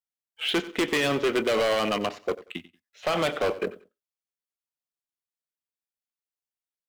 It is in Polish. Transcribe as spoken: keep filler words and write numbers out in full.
Wszystkie pieniądze wydawała na maskotki. Same koty.